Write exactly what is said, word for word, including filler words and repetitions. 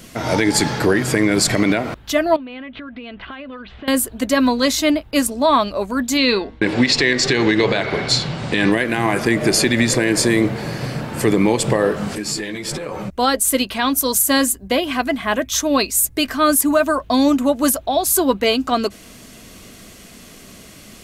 I think it's a great thing that it's coming down. General Manager Dan Tyler says the demolition is long overdue. If we stand still, we go backwards. And right now, I think the city of East Lansing, for the most part, is standing still. But City Council says they haven't had a choice because whoever owned what was also a bank on the